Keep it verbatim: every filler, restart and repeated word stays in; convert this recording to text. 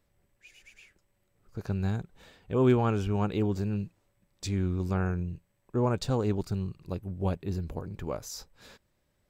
Click on that. And what we want is we want Ableton to learn, we want to tell Ableton like what is important to us.